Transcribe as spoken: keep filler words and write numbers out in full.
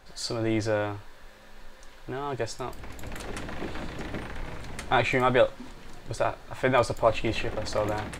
Some of these are... No, I guess not. Actually, maybe... Was that? I think that was a Portuguese ship I saw there.